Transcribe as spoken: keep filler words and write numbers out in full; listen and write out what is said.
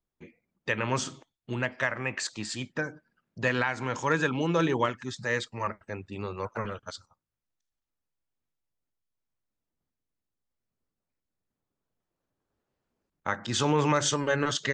tenemos una carne exquisita, de las mejores del mundo, al igual que ustedes como argentinos, ¿no? Con el asado. Aquí somos más o menos que